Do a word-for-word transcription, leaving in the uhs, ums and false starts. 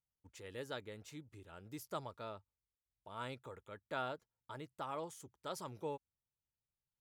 उंचेल्या जाग्यांची भिरांत दिसता म्हाका. पांय कडकडटात आनी ताळो सुकता सामको.